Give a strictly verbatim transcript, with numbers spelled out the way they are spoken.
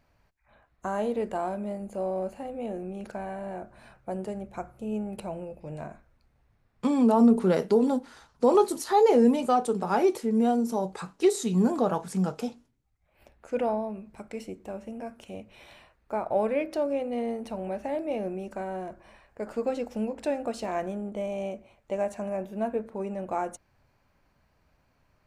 아이를 낳으면서 삶의 의미가 완전히 바뀐 경우구나. 응, 나는 그래. 너는, 너는 좀 삶의 의미가 좀 나이 들면서 바뀔 수 있는 거라고 생각해? 그럼 바뀔 수 있다고 생각해. 그러니까 어릴 적에는 정말 삶의 의미가 그러니까 그것이 궁극적인 것이 아닌데 내가 장난 눈앞에 보이는 거 아직